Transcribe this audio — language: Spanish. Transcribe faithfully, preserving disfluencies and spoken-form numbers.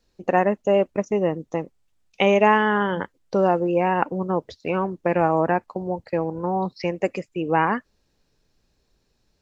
entrar este presidente era todavía una opción, pero ahora como que uno siente que si va,